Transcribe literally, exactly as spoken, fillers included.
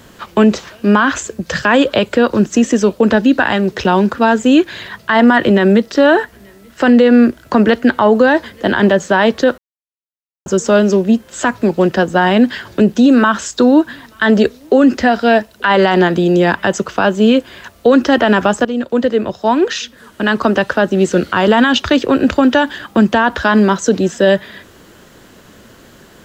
und machst Dreiecke und ziehst sie so runter wie bei einem Clown quasi. Einmal in der Mitte von dem kompletten Auge, dann an der Seite. Also es sollen so wie Zacken runter sein und die machst du an die untere Eyelinerlinie, also quasi unter deiner Wasserlinie, unter dem Orange und dann kommt da quasi wie so ein Eyelinerstrich unten drunter und da dran machst du diese